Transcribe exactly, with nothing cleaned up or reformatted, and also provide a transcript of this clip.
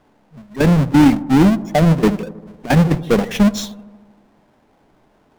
When we, we founded Language Directions,